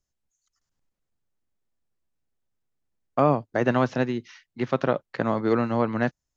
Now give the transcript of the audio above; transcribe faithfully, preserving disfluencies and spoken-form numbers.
اه بعيدا ان هو السنه دي جه فتره كانوا بيقولوا ان هو المنافس